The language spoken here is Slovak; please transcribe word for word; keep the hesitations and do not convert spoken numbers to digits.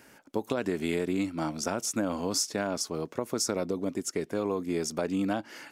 V poklade viery mám vzácneho hostia a svojho profesora dogmatickej teológie z Badína,